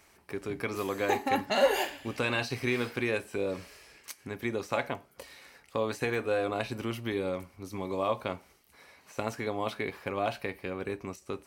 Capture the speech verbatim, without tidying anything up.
ker to je kar zalogaj, ker v toj naši hribe prijeti ne pride vsaka. To veselje, da je v naši družbi zmagovalka sanskega moškega Hrvaške, ki je verjetnost tudi